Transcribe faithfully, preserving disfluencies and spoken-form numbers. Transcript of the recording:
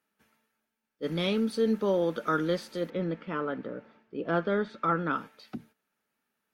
The names in bold are listed in the calendar; the others are not.